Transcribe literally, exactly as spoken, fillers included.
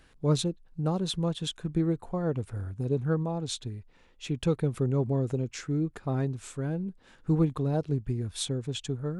Was it not as much as could be required of her that in her modesty she took him for no more than a true kind friend, who would gladly be of service to her?